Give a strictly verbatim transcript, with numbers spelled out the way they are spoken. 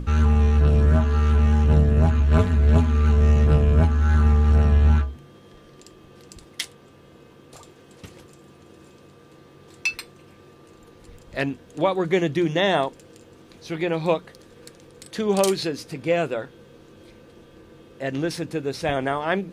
And what we're going to do now is we're going to hook two hoses together and listen to the sound. Now, I'm